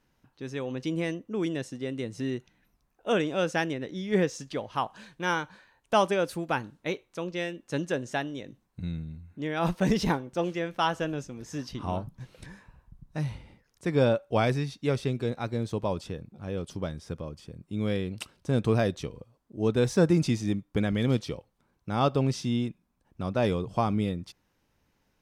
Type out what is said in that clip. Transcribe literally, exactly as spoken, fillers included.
就是我们今天录音的时间点是二零二三年的一月十九号，那到这个出版，哎，中间整整三年，嗯，你有要分享中间发生了什么事情吗？好，哎，这个我还是要先跟阿根说抱歉，还有出版社抱歉，因为真的拖太久了。我的设定其实本来没那么久，拿到东西，脑袋有画面，